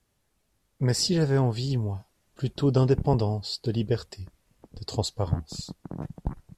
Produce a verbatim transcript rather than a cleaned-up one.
Mais si j'avais envie, moi, plutôt d'indépendance, de liberté, de transparence.